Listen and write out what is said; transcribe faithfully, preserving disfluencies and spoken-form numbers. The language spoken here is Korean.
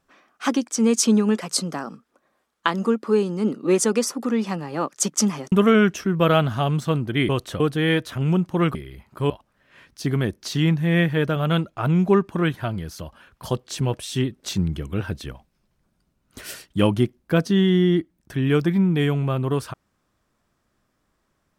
하객진의 진용을 갖춘 다음 안골포에 있는 외적의 소굴을 향하여 직진하였다. 도를 출발한 함선들이 어제의 장문포를 그 지금의 진해에 해당하는 안골포를 향해서 거침없이 진격을 하죠. 여기까지 들려드린 내용만으로 사...